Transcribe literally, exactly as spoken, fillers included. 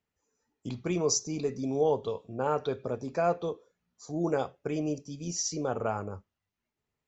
Il primo stile di nuoto nato e praticato fu una primitivissima rana.